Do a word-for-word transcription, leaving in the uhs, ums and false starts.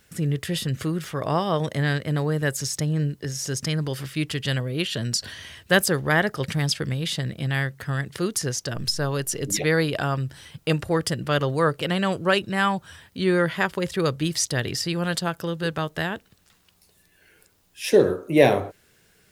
nutrition food for all in a in a way that sustain is sustainable for future generations. That's a radical transformation in our current food system. So it's it's yeah. very um, important, vital work. And I know right now you're halfway through a beef study. So you want to talk a little bit about that? Sure. Yeah.